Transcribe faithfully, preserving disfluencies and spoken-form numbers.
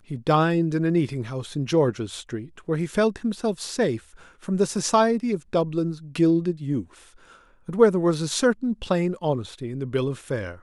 He dined in an eating-house in George's Street, where he felt himself safe from the society of Dublin's gilded youth, and where there was a certain plain honesty in the bill of fare.